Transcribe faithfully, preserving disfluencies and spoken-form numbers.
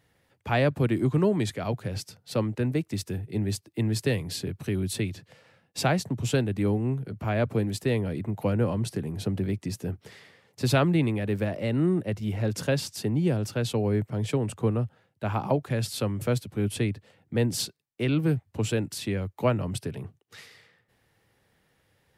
peger på det økonomiske afkast som den vigtigste investeringsprioritet. seksten procent af de unge peger på investeringer i den grønne omstilling som det vigtigste. Til sammenligning er det hver anden af de halvtreds til nioghalvtreds-årige pensionskunder, der har afkast som første prioritet, mens elleve procent siger grøn omstilling.